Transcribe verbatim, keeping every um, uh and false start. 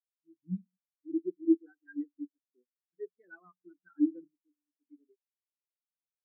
पूरी की पूरी क्लास ध्यान से देख सकते हो। इसके अलावा आपको लगता है अलीगढ़ मुस्लिम यूनिवर्सिटी का